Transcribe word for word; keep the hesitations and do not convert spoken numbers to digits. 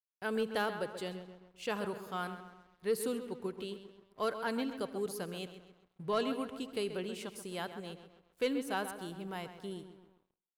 امیتابھ بچن، شاہ رخ خان، ریسول پوکوٹی اور انل کپور سمیت بالی ووڈ کی کئی بڑی شخصیات نے فلم ساز کی حمایت کی۔